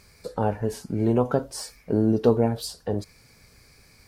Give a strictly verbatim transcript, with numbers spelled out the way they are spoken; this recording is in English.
are his linocuts, lithographs and